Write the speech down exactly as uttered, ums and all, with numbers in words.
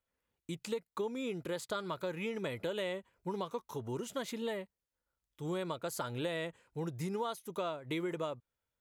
इतले कमी इंट्रॅस्टान म्हाका रीण मेळटलें म्हूण म्हाका खबरूच नाशिल्लें. तुवें म्हाका सांगलें म्हूण दिनवास तुका, डेव्हिड बाब.